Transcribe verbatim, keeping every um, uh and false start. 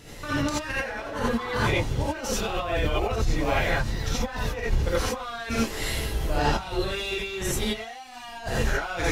What else is L A though? What else do you like? Traffic, the crime, the hot ladies, yeah.